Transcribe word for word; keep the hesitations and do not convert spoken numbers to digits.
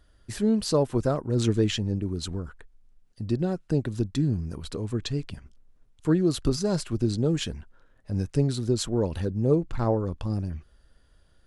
He threw himself without reservation into his work, and did not think of the doom that was to overtake him, for he was possessed with his notion, and the things of this world had no power upon him.